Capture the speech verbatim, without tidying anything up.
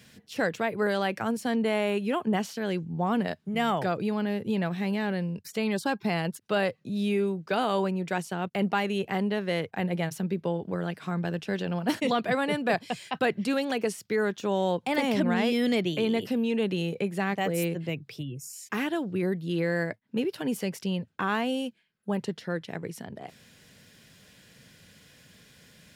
church, right? Where like on Sunday, you don't necessarily want to no. go. You want to, you know, hang out and stay in your sweatpants, but you go and you dress up. And by the end of it, and again, some people were like harmed by the church. I don't want to lump everyone in, but but doing like a spiritual in thing, a community. Right? In a community, exactly. That's the big piece. I had a weird year, maybe twenty sixteen. I went to church every Sunday.